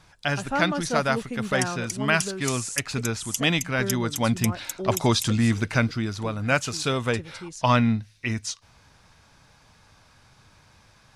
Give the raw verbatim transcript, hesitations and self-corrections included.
As the country South Africa faces mass skills exodus, with many graduates wanting, of course, to leave the country as well. And that's a survey on its